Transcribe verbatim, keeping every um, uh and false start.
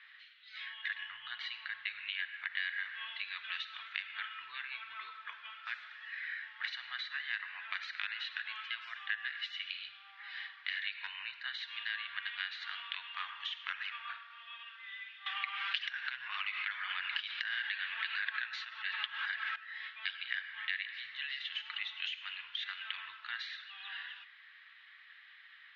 Renungan singkat di Hunian pada Rabu tiga belas November dua ribu dua puluh empat bersama saya Romo Paskalis Aditya Wardana S C I dari Komunitas Seminari Menengah Santo Paulus Palembang. Kita akan mengawali perenungan kita dengan mendengarkan sabda Tuhan yang diambil dari Injil Yesus Kristus menurut Santo Lukas